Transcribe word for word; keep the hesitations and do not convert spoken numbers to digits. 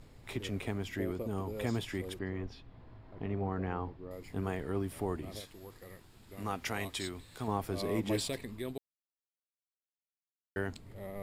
kitchen yeah, chemistry with no chemistry experience anymore now, in my early forties. I'm not trying to come off as uh, ageist. My second gimbal. Uh,